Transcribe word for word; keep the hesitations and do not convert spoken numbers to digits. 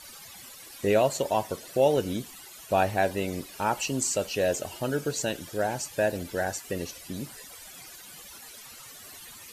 They also offer quality by having options such as one hundred percent grass-fed and grass-finished beef,